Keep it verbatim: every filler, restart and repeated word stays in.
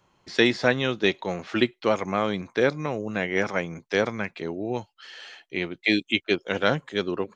seis años de conflicto armado interno, una guerra interna que hubo, eh, que y que ¿verdad? Que duró